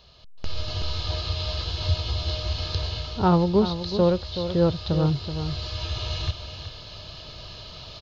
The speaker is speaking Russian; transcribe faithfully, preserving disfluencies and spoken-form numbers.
август сорок четвертого